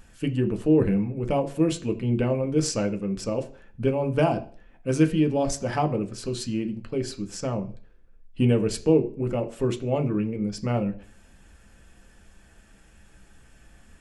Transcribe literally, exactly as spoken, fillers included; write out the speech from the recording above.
figure before him without first looking down on this side of himself, then on that, as if he had lost the habit of associating place with sound. He never spoke without first wandering in this manner,